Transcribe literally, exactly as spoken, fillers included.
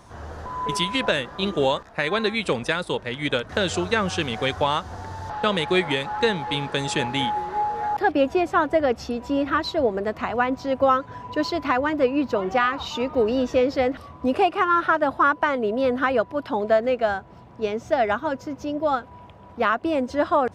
以及日本、英国、台湾的育种家所培育的特殊样式玫瑰花，让玫瑰园更缤纷绚丽。特别介绍这个奇迹，它是我们的台湾之光，就是台湾的育种家徐古义先生。你可以看到它的花瓣里面，它有不同的那个颜色，然后是经过芽变之后，